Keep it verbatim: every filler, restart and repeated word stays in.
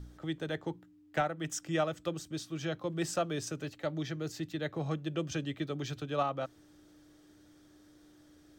takový ten jako karmický, ale v tom smyslu, že jako my sami se teďka můžeme cítit jako hodně dobře díky tomu, že to děláme.